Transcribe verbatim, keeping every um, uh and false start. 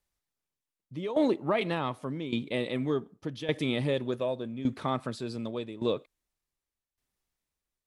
The only right now for me, and, and we're projecting ahead with all the new conferences and the way they look.